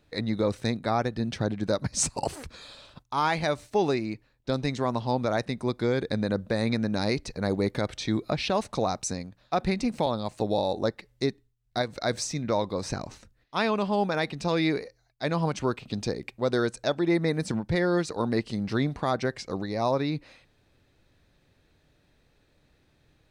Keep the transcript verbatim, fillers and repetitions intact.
and you go, thank God I didn't try to do that myself. I have fully done things around the home that I think look good, and then a bang in the night, and I wake up to a shelf collapsing, a painting falling off the wall. Like it, I've I've seen it all go south. I own a home, and I can tell you, I know how much work it can take, whether it's everyday maintenance and repairs or making dream projects a reality.